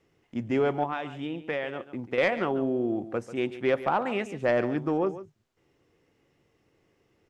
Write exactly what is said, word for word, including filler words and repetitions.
e deu hemorragia interna, interna, o paciente veio à falência, já era um idoso.